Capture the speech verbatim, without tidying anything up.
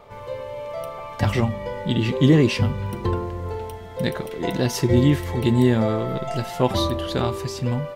D'argent. Il est, il est riche, hein. D'accord. Et là, c'est des livres pour gagner euh, de la force et tout ça facilement.